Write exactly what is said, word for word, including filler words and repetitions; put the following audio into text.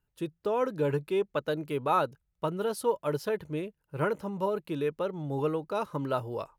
चित्तौड़गढ़ के पतन के बाद पंद्रह सौ अड़सठ में रणथंभौर किले पर मुगलों का हमला हुआ।